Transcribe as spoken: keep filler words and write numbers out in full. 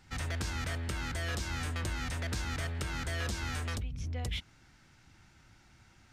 Speed seduction.